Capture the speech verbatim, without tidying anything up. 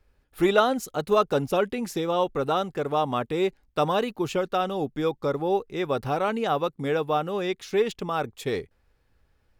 Freelance અથવા consulting સેવાઓ પ્રદાન કરવા માટે તમારી કુશળતાનો ઉપયોગ કરવો એ વધારાની આવક મેળવવાનો એક શ્રેષ્ઠ માર્ગ છે.